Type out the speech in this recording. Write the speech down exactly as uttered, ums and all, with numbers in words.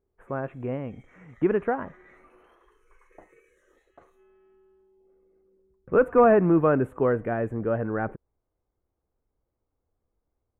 slash gang. Give it a try. Let's go ahead and move on to scores, guys, and go ahead and wrap